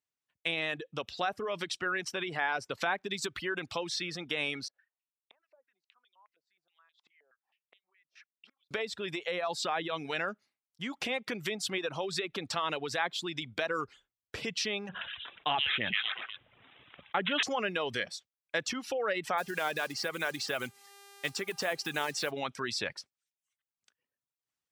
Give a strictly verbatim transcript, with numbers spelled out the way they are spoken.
and the plethora of experience that he has, the fact that he's appeared in postseason games, and the fact that he's coming off the season last year in which he was basically the A L Cy Young winner, you can't convince me that Jose Quintana was actually the better pitching option. I just want to know this. At two four eight, five three nine, nine seven nine seven and ticket text at nine seven one three six.